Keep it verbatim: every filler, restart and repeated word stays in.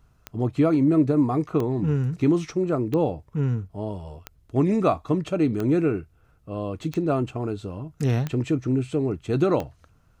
뭐 기왕 임명된 만큼 음. 김은수 총장도 음. 어, 본인과 검찰의 명예를 어, 지킨다는 차원에서 예. 정치적 중립성을 제대로